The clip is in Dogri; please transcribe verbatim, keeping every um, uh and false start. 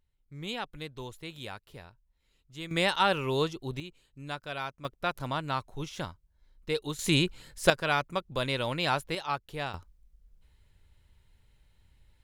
में अपने दोस्तै गी आखेआ जे में हर रोज उ'दी नकारात्मकता थमां नाखुश आं ते उस्सी सकारात्मक बने रौह्‌ने आस्तै आखेआ।